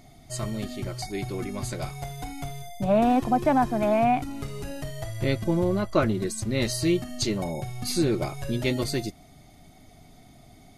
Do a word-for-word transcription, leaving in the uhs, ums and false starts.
寒い日が続いておりますが。ねえ、困っちゃいますね。えー、この中にですね、スイッチのツーが、任天堂スイッチ